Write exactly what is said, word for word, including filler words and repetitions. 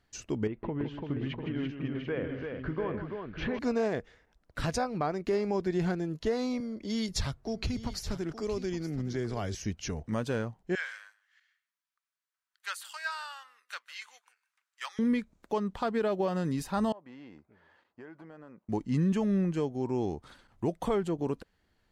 수도 메이크업일 수도 뮤직비디오일 수도 있는데 그건 최근에 가장 많은 게이머들이 하는 게임이 자꾸 케이팝 스타들을 끌어들이는 문제에서 알 수 있죠. 맞아요. 예. 그러니까 서양, 그러니까 미국 영미권 팝이라고 하는 이 산업이 예를 들면은 뭐 인종적으로 로컬적으로